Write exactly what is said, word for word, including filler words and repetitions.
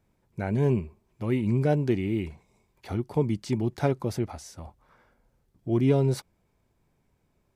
나는 너희 인간들이 결코 믿지 못할 것을 봤어. 오리온